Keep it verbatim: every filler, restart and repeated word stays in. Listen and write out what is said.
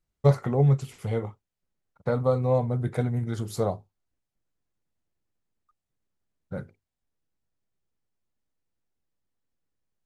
دماغك الام انت مش فاهمها. تخيل بقى ان هو عمال بيتكلم انجلش بسرعه. يعني